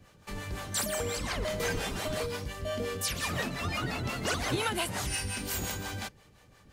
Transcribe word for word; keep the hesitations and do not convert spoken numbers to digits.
今です。